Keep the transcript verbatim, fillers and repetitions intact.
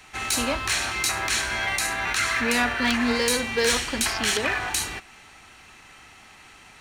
ठीक है, we are applying a little bit of concealer.